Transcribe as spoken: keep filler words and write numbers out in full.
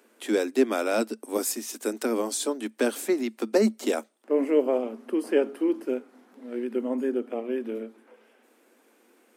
Actuel des malades, voici cette intervention du père Philippe Beitia. Bonjour à tous et à toutes. Vous m'avez demandé de parler de